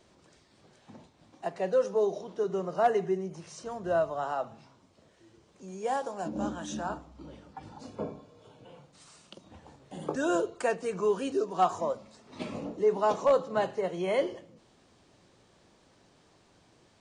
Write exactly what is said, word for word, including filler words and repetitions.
Akadosh Baruch Hu te donnera les bénédictions de Abraham. Il y a dans la paracha deux catégories de brachot. Les brachot matériels